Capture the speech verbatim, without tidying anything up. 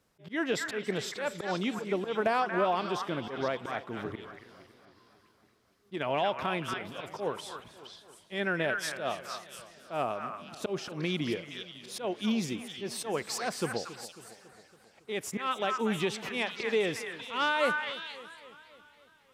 You're just taking a step going, you've been delivered out, well, I'm just going to go right back over here. You know, and all kinds of, of course, internet stuff, um, social media, so easy, it's so accessible. It's not like, oh, you just can't, it is, I